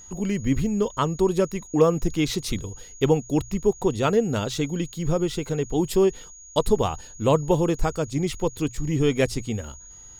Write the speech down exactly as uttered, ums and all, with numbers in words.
বিমানগুলি বিভিন্ন আন্তর্জাতিক উড়ান থেকে এসেছিল এবং কর্তৃপক্ষ জানেন না সেগুলি কীভাবে সেখানে পৌঁছয় অথবা লটবহরে থাকা জিনিসপত্র চুরি হয়ে গেছে কিনা।